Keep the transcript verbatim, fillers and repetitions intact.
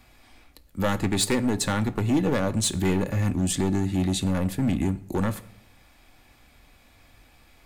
Var det bestemt med tanke på hele verdens vel, at han udslettede hele sin egen familie under